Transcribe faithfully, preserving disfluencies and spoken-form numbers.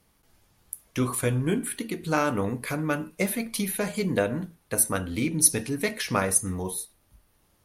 Durch vernünftige Planung kann man effektiv verhindern, dass man Lebensmittel wegschmeißen muss.